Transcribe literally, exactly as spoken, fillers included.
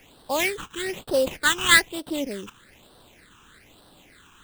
Oysters taste funny after cooking.